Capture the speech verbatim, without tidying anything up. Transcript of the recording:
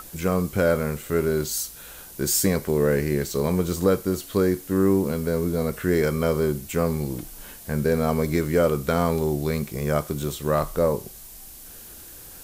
drum pattern for this this sample right here. So I'm gonna just let this play through, and then we're gonna create another drum loop, and then I'm gonna give y'all the download link, and y'all could just rock out.